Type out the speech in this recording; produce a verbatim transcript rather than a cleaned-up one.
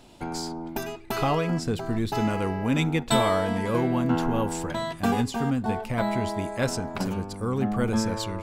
Collings has produced another winning guitar in the O one twelve fret, an instrument that captures the essence of its early predecessors